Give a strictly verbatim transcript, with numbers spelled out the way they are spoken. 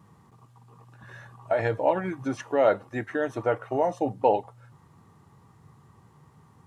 I have already described the appearance of that colossal bulk